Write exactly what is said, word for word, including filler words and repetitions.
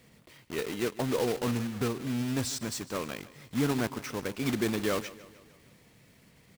Je, je, on, on byl nesnesitelný, jenom jako člověk, i kdyby nedělal vš-